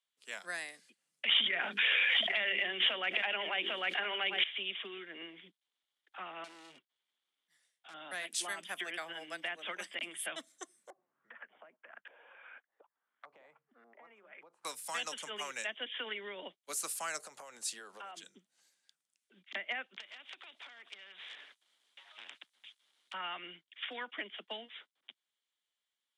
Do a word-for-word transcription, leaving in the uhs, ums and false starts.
Yeah. Right. Yeah. And, and so like I don't like so like I don't like seafood and um uh right. like shrimp have like a whole bunch that of sort of thing. So that's like that. Okay. Anyway, what's the final that's component? Silly, that's a silly rule. What's the final component to your religion? Um, the, the ethical part is um, four principles.